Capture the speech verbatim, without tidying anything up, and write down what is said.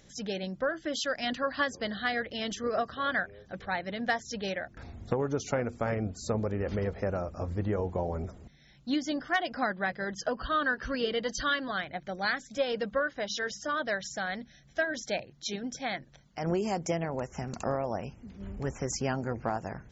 Investigating Burfisher and her husband hired Andrew O'Connor, a private investigator. So we're just trying to find somebody that may have had a, a video going. Using credit card records, O'Connor created a timeline of the last day the Burfishers saw their son, Thursday, June tenth. And we had dinner with him early, mm-hmm. with his younger brother.